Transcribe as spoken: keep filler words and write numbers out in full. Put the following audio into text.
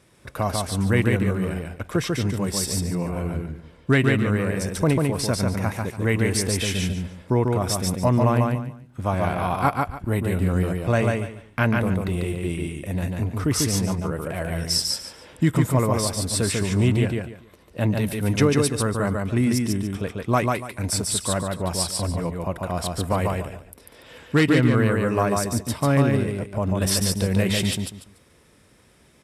Podcast from Radio, Radio Maria, Maria, a Christian, Christian voice in your home. Radio, Radio Maria is a twenty-four seven Catholic radio station broadcasting online via our app, Radio Maria Play, and on D A B in an increasing number of areas. You can follow us on social media, and if you enjoy this program, please do click like and subscribe to us on your podcast provider. Radio Maria relies entirely upon listener donations.